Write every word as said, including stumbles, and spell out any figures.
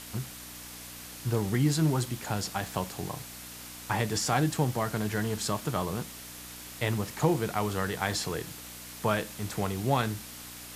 The reason was because I felt alone. I had decided to embark on a journey of self-development, and with COVID, I was already isolated. But in twenty-one,